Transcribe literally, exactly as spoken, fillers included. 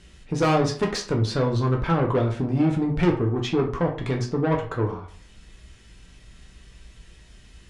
His eyes fixed themselves on a paragraph in the evening paper which he had propped against the water carafe.